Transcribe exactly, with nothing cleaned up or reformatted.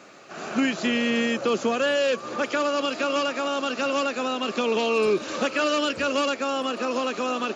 Luisito Suárez acaba de marcar el gol, acaba de marcar el gol, acaba de marcar el gol, acaba de marcar el gol, acaba de marcar el gol, acaba de marcar